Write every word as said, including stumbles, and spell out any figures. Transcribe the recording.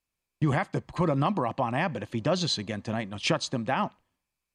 You have to put a number up on Abbott if he does this again tonight and shuts them down.